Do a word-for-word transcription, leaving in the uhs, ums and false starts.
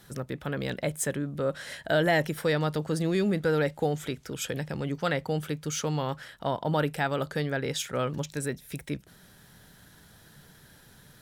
napi, hanem ilyen egyszerűbb lelki folyamatokhoz nyúljunk, mint például egy konfliktus, hogy nekem mondjuk van egy konfliktusom a, a, a Marikával a könyvelésről, most ez egy fiktív